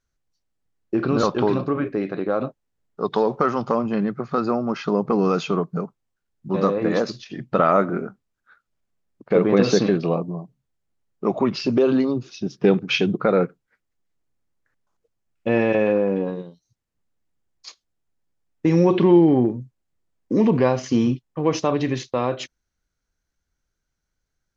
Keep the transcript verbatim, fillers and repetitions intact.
Eu que não, Meu, eu eu que não tô, aproveitei, tá ligado? eu tô louco pra juntar um dinheirinho pra fazer um mochilão pelo leste europeu. É isso. Budapeste, Praga. Eu quero Também tô conhecer assim. aqueles lados lá. Eu conheci Berlim esses tempos, cheio do caralho. É, tem um outro, um lugar assim, que eu gostava de visitar, tipo,